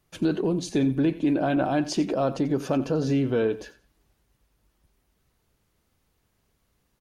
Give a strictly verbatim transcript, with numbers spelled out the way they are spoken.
öffnet uns den Blick in eine einzigartige Fantasiewelt.